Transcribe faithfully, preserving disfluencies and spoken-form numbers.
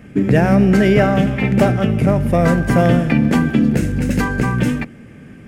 Down the yard, but I can't find time